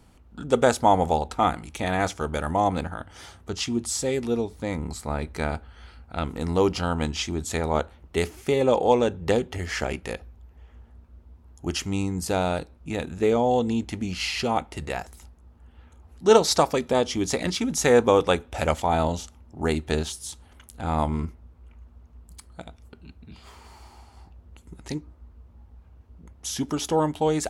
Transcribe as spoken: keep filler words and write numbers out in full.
the best mom of all time. You can't ask for a better mom than her. But she would say little things like, uh, um, in Low German, she would say a lot, "De fehlen alle Deuterscheite," which means, uh, yeah, they all need to be shot to death. Little stuff like that she would say. And she would say about, like, pedophiles, rapists, um, I think superstore employees.